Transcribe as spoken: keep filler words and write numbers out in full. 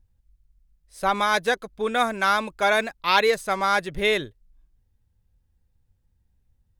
समाजक पुनः नामकरण आर्य समाज भेल।